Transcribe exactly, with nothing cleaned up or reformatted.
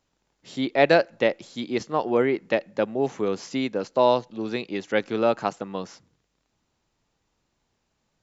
he added that he is not worried that the move will see the store losing its regular customers